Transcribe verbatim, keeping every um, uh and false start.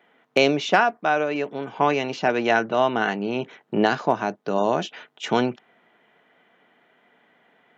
امشب برای اونها یعنی شب یلدا معنی نخواهد داشت، چون